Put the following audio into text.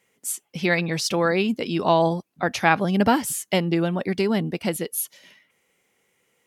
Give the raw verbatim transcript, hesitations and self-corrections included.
hearing your story that you all are traveling in a bus and doing what you're doing, because it's,